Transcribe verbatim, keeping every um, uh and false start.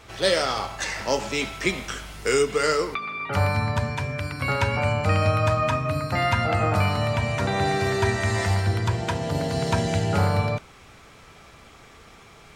Clear of the pink oboe.